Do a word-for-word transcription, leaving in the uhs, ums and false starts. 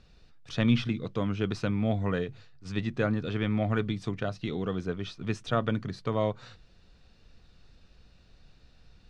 přemýšlí o tom, že by se mohli zviditelnit a že by mohli být součástí Eurovize. Vy, vy třeba Ben Christoval